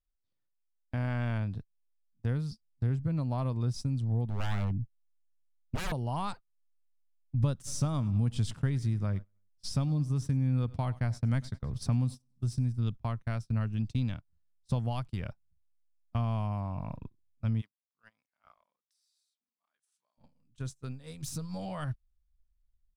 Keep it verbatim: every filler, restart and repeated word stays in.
And there's there's been a lot of listens worldwide. Not a lot, but some, which is crazy. Like, someone's listening to the podcast in Mexico. Someone's listening to the podcast in Argentina, Slovakia. Uh, let me bring out my phone just to name some more.